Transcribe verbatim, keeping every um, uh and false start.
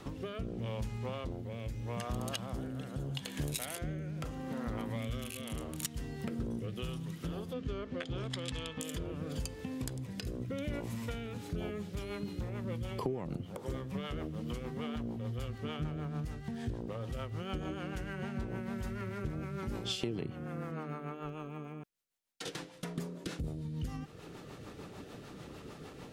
Korn. Chili.